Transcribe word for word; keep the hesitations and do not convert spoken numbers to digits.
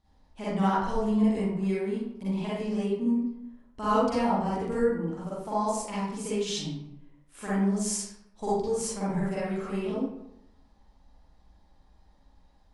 Had not Paulina been weary and heavy laden, bowed down by the burden of a false accusation, friendless, hopeless from her very cradle?